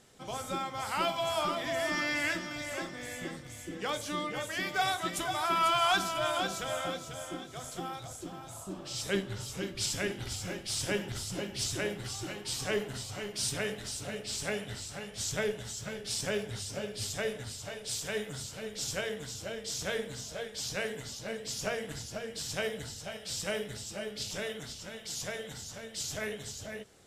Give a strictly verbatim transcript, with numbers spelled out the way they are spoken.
بازم هوایی میزنی یا جون میدم تو مشت یا ترس Shake, shake, shake, shake, shake, shake, shake, shake, shake, shake, shake, shake, shake, shake, shake, shake, shake, shake, shake, shake, shake, shake, shake, shake, shake, shake, shake, shake, shake, shake, shake, shake, shake, shake, shake, shake, shake, shake, shake.